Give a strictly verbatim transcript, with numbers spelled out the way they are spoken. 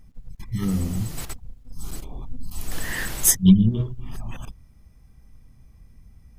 Hum, sim.